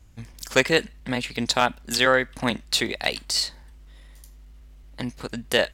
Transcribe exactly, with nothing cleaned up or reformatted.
click it, make sure you can type zero point two eight and put the depth